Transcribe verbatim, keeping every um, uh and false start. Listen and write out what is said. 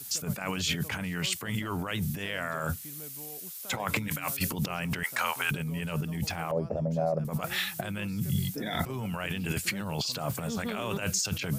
that that was your kind of your spring. You were right there talking about people dying during COVID and, you know, the new tally coming out and blah, blah. And then yeah. boom, right into the funeral stuff. And I was like, oh, that's such a